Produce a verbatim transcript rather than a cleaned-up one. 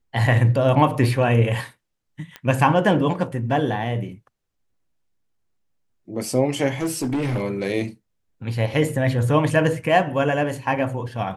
انت قربت شوية. بس عامة البرونكة بتتبلع عادي. بس هو مش هيحس بيها ولا ايه؟ مش هيحس، ماشي، بس هو مش لابس كاب ولا لابس حاجة فوق شعره.